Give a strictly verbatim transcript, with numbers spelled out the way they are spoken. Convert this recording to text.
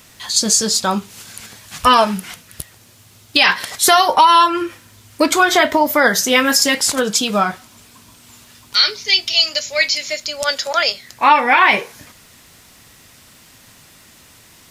That's the system. Um, yeah. So, um, which one should I pull first? The M S six or the T-Bar? I'm thinking the forty-two fifty one twenty. All right.